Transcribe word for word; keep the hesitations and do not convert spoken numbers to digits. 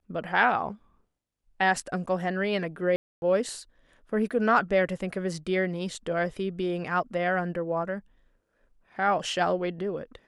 "But how?" asked Uncle Henry in a grave voice, for he could not bear to think of his dear niece Dorothy being out there under water. "How shall we do it?"